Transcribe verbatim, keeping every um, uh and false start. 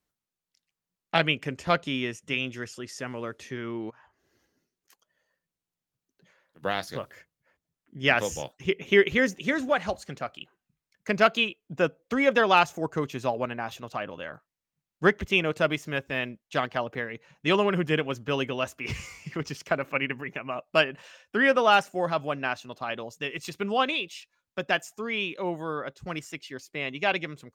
I mean, Kentucky is dangerously similar to Nebraska. Look, yes. Here, here's here's what helps Kentucky. Kentucky, the three of their last four coaches all won a national title there. Rick Pitino, Tubby Smith, and John Calipari. The only one who didn't was Billy Gillispie, which is kind of funny to bring him up. But three of the last four have won national titles. It's just been one each, but that's three over a twenty-six year span. You got to give them some